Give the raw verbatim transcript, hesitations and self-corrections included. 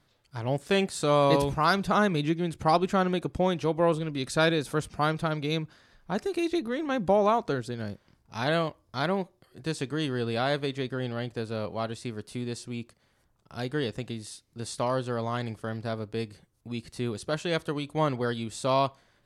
I don't think so. It's prime time. A J Green's probably trying to make a point. Joe Burrow's going to be excited. His first prime time game. I think A J Green might ball out Thursday night. I don't I don't disagree, really. I have A J Green ranked as a wide receiver two this week. I agree. I think he's the stars are aligning for him to have a big week two, especially after week one where you saw